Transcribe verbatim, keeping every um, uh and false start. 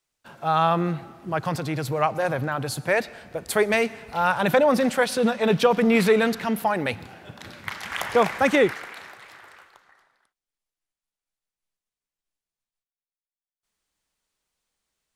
Um, my contact details were up there. They've now disappeared. But tweet me. Uh, and if anyone's interested in a, in a job in New Zealand, come find me. Cool. Thank you.